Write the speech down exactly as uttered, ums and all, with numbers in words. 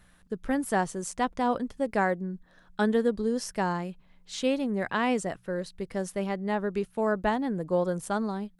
The princesses stepped out into the garden under the blue sky, shading their eyes at first because they had never before been in the golden sunlight.